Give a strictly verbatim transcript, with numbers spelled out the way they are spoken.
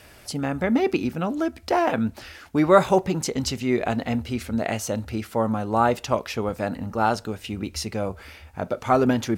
member, maybe even a Lib Dem. We were hoping to interview an M P from the S N P for my live talk show event in Glasgow a few weeks ago, uh, but parliamentary